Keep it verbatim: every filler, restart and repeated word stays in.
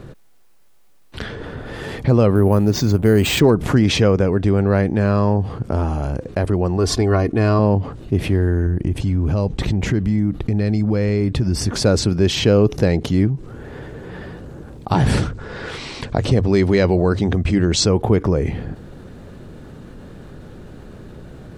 Hello, everyone. This is a very short pre-show that we're doing right now. Uh, everyone listening right now, if you're if you helped contribute in any way to the success of this show, thank you. I I can't believe we have a working computer so quickly.